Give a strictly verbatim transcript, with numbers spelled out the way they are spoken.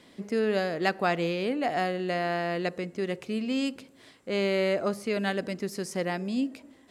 Pintura, l'aquarelle, la, la peinture acrylique, et aussi on a la peinture sur céramique.